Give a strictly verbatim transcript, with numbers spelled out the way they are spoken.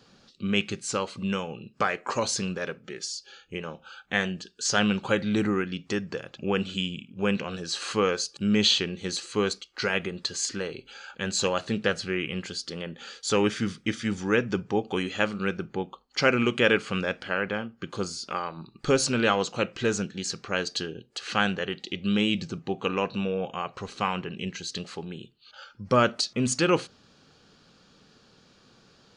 make itself known by crossing that abyss, you know. And Simon quite literally did that when he went on his first mission, his first dragon to slay. And so I think that's very interesting. And so if you've if you've read the book or you haven't read the book, try to look at it from that paradigm, because um, personally I was quite pleasantly surprised to to find that it, it made the book a lot more uh, profound and interesting for me. But instead of